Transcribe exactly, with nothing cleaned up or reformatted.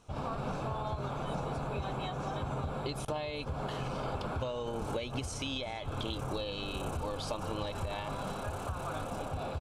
It's like the Legacy at Gateway or something like that.